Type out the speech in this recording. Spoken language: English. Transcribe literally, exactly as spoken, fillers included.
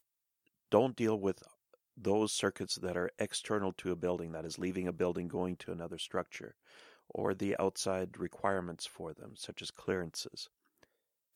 don't deal with those circuits that are external to a building, that is leaving a building going to another structure, or the outside requirements for them, such as clearances.